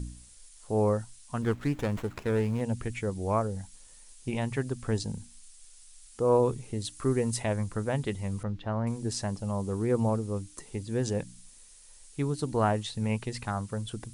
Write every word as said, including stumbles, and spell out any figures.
For, under pretense of carrying in a pitcher of water, he entered the prison, though his prudence having prevented him from telling the sentinel the real motive of his visit, he was obliged to make his conference with the